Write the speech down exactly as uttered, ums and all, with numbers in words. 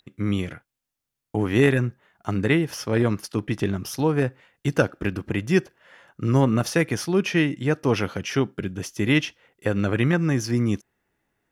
мир. Уверен, Андрей в своем вступительном слове и так предупредит, но на всякий случай я тоже хочу предостеречь и одновременно извиниться.